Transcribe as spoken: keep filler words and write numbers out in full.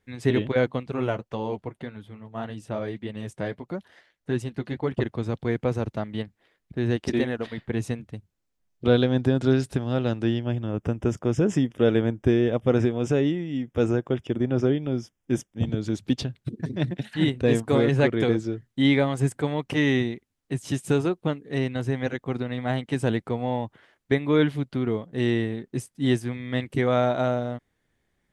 en serio Sí, pueda controlar todo porque uno es un humano y sabe y viene de esta época. Entonces siento que cualquier cosa puede pasar también. Entonces hay que sí. tenerlo muy presente. Probablemente nosotros estemos hablando y imaginando tantas cosas y probablemente aparecemos ahí y pasa cualquier dinosaurio y nos, es- y nos espicha. Sí, es También como, puede ocurrir exacto. eso. Y digamos, es como que es chistoso cuando, no sé, me recuerdo una imagen que sale como, vengo del futuro, eh, es- y es un men que va